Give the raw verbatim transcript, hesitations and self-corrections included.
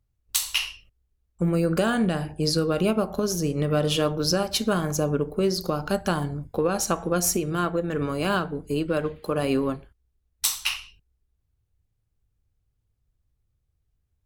Omu Uganda izooba ry'abakozi nibarijaguza kibanza buri kwezi kwa kataano kubaasa kubasiima ahabw'emirimo yaabo ei barikukora yoona.